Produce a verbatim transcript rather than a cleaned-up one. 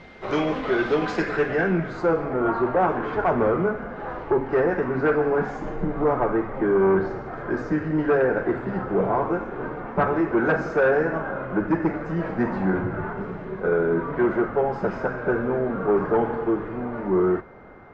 Donc, euh, donc c'est très bien, nous sommes au bar du Chiramon, au Caire, et nous allons ainsi pouvoir, avec euh, Sylvie Miller et Philippe Ward, parler de Lasser, le détective des dieux, euh, que je pense à un certain nombre d'entre vous euh,